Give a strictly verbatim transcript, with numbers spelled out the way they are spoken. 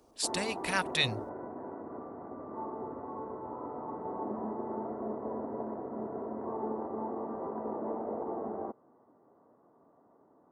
Stay, Captain.